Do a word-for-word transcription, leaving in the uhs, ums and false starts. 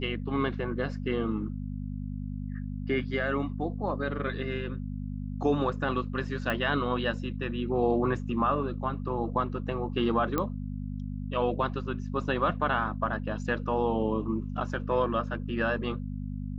que tú me tendrías que, que guiar un poco a ver eh, cómo están los precios allá, ¿no? Y así te digo un estimado de cuánto, cuánto tengo que llevar yo o cuánto estoy dispuesto a llevar para, para que hacer todo, hacer todas las actividades bien.